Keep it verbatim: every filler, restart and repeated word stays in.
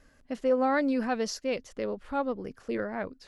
If they learn you have escaped, they will probably clear out.